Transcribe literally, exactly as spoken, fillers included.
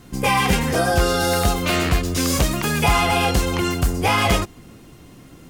Daddy Cool. Daddy, Daddy.